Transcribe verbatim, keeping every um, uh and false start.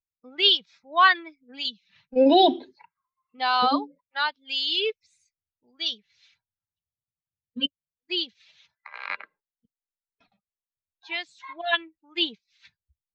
Leaf. One leaf. Leaf. No, not leaves. Leaf. Leaf. Leaf. Just one leaf.